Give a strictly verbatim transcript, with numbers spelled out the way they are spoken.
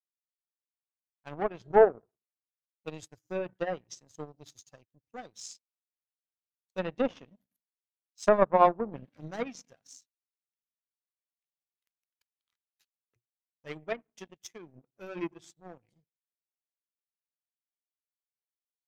And what is more, it is the third day since all this has taken place. In addition, some of our women amazed us. They went to the tomb early this morning